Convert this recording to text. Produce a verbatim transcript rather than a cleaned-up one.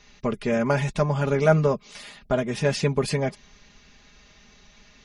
porque además estamos arreglando para que sea cien por ciento